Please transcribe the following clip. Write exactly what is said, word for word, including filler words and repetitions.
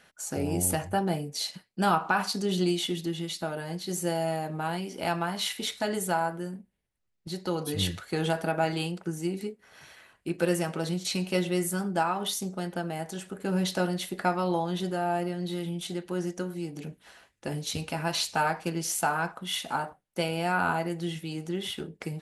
Isso aí, Então, certamente. Não, a parte dos lixos dos restaurantes é mais, é a mais fiscalizada de todas, sim. porque eu já trabalhei, inclusive, e, por exemplo, a gente tinha que às vezes andar os cinquenta metros porque o restaurante ficava longe da área onde a gente deposita o vidro. Então a gente tinha que arrastar aqueles sacos até a área dos vidros, o que